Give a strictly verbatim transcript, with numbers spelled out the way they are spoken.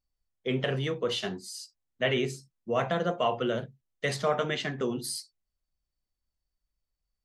interview questions. That is, what are the popular test automation tools?